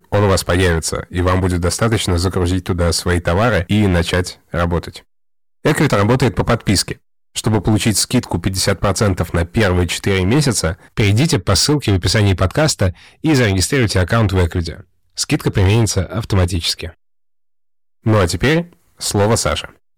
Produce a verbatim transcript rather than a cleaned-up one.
он у вас появится, и вам будет достаточно загрузить туда свои товары и начать работать. Эклет работает по подписке. Чтобы получить скидку пятьдесят процентов на первые четыре месяца, перейдите по ссылке в описании подкаста и зарегистрируйте аккаунт в Эклете. Скидка применится автоматически. Ну а теперь слово Саше.